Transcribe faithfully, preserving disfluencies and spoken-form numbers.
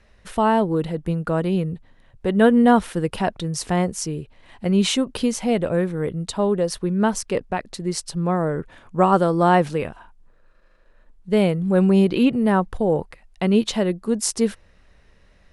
Firewood had been got in, but not enough for the captain's fancy, and he shook his head over it and told us we must get back to this tomorrow rather livelier. Then, when we had eaten our pork, and each had a good stiff